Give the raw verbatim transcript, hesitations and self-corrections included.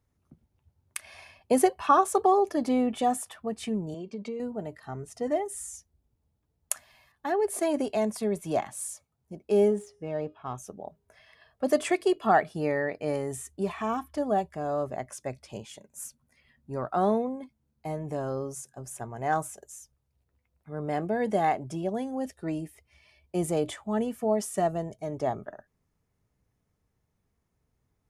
Is it possible to do just what you need to do when it comes to this? I would say the answer is yes. It is very possible. But the tricky part here is you have to let go of expectations, your own and those of someone else's. Remember that dealing with grief is a twenty-four seven endeavor.